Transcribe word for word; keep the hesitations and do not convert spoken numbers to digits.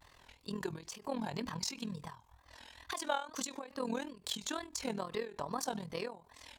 임금을 제공하는 방식입니다. 하지만 구직 활동은 기존 채널을 넘어서는데요.